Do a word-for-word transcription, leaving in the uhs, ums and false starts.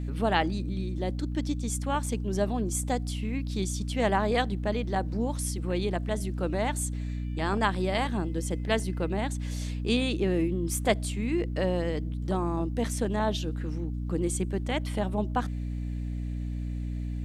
Voilà, li, li, la toute petite histoire, c'est que nous avons une statue qui est située à l'arrière du palais de la Bourse. Si vous voyez la place du commerce, il y a un arrière de cette place du commerce et euh, une statue euh, d'un personnage que vous connaissez peut-être, fervent partisane